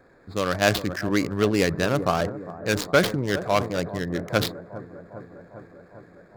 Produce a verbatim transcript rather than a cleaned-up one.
owner has to create and really identify, and especially when you're talking like you're in your customer